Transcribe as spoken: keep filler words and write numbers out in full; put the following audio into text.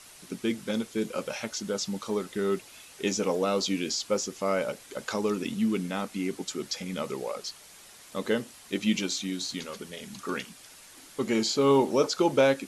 The big benefit of a hexadecimal color code is it allows you to specify a, a color that you would not be able to obtain otherwise. Okay, if you just use, you know, the name green. Okay, so let's go back